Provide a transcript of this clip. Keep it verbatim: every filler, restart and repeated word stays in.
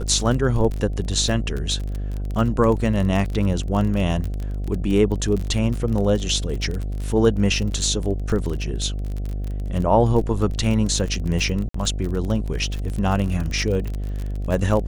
Slender hoped that the dissenters, unbroken and acting as one man, would be able to obtain from the legislature full admission to civil privileges, and all hope of obtaining such admission must be relinquished if Nottingham should, by the help